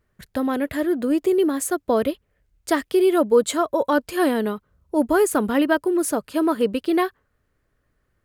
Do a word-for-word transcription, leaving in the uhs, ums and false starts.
ବର୍ତ୍ତମାନଠାରୁ ଦୁଇ ତିନି ମାସ ପରେ ଚାକିରିର ବୋଝ ଓ ଅଧ୍ୟୟନ ଉଭୟ ସମ୍ଭାଳିବାକୁ ମୁଁ ସକ୍ଷମ ହେବି କି ନା?